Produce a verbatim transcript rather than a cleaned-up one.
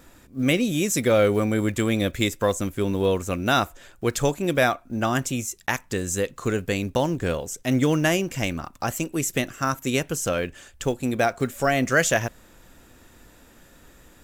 Many years ago, when we were doing a Pierce Brosnan film, The World Is Not Enough, we're talking about nineties actors that could have been Bond girls, and your name came up. I think we spent half the episode talking about could Fran Drescher have...